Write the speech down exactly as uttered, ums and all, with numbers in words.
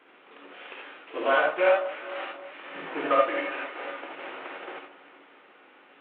The last step is about the